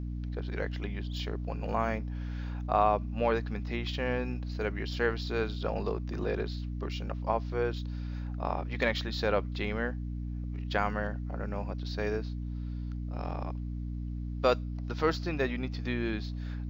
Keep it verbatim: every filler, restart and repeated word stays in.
because it actually uses SharePoint Online. Uh, more documentation, set up your services, download the latest version of Office. Uh, you can actually set up Jammer, Jammer, I don't know how to say this. Uh, but the first thing that you need to do is